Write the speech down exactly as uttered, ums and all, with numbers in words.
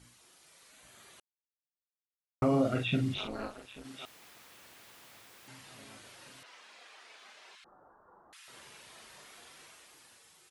Açılmış.